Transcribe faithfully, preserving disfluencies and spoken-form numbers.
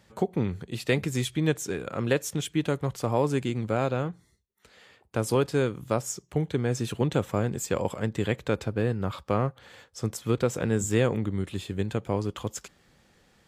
gucken. Ich denke, sie spielen jetzt am letzten Spieltag noch zu Hause gegen Werder. Da sollte was punktemäßig runterfallen, ist ja auch ein direkter Tabellennachbar. Sonst wird das eine sehr ungemütliche Winterpause trotz